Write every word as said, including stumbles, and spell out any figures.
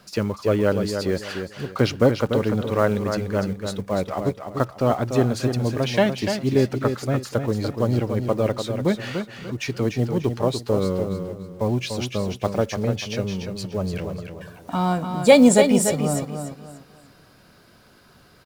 системах лояльности, ну, кэшбэк, который натуральными деньгами поступает. А вы как-то отдельно с этим обращаетесь? Или это, как, знаете, такой незапланированный подарок судьбы? Учитывать не буду, просто получится, что потрачу меньше, чем запланировано. Я не записываю